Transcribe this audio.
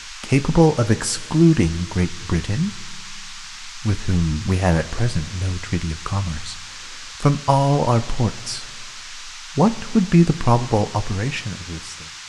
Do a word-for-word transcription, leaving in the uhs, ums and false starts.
capable of excluding Great Britain, with whom we have at present no treaty of commerce, from all our ports. What would be the probable operation of this thing?